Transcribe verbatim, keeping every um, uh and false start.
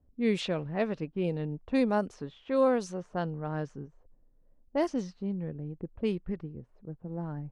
You shall have it again in two months as sure as the sun rises. That is generally the plea piteous with a lie.